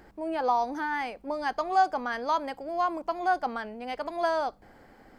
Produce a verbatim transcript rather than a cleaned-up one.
มึงอย่าร้องไห้มึงอะต้องเลิกกับมันรอบนี้กูว่ามึงต้องเลิกกับมันยังไงก็ต้องเลิก